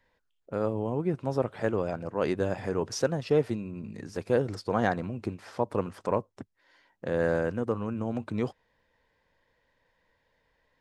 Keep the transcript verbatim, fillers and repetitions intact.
آه، هو وجهة نظرك حلوة، يعني الرأي ده حلو، بس أنا شايف إن الذكاء الاصطناعي يعني ممكن في فترة من الفترات آه، نقدر نقول إن هو ممكن